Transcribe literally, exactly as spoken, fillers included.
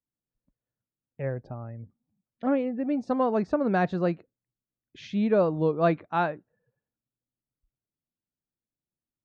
airtime. I mean, I mean, some of like some of the matches, like Shida look like I.